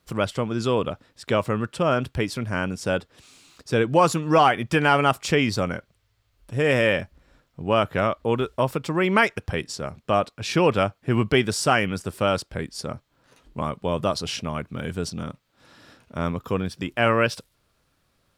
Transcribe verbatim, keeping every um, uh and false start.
to the restaurant with his order. His girlfriend returned, pizza in hand, and said, said it wasn't right. It didn't have enough cheese on it. Here, here. A worker ordered, offered to remake the pizza, but assured her it would be the same as the first pizza. Right, well, that's a schneid move, isn't it? Um, according to the Everest,